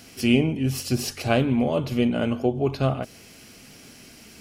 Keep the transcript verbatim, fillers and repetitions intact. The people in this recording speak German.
Sehen ist es kein Mord, wenn ein Roboter